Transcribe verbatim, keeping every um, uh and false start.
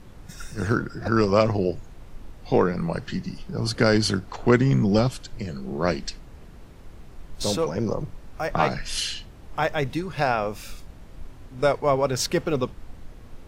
I heard, heard of that whole whole N Y P D. Those guys are quitting left and right. Don't so blame them. I I, I I do have that. Well, I want to skip into the